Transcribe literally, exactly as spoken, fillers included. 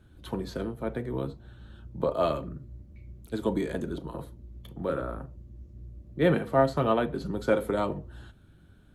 twenty-seventh, I think it was. But um, it's gonna be the end of this month. But uh, yeah, man, fire song. I like this. I'm excited for the album.